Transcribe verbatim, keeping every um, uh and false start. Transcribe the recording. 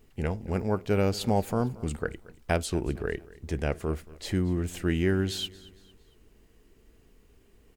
You know, went and worked at a small firm. It was great. Absolutely great. Did that for two or three years.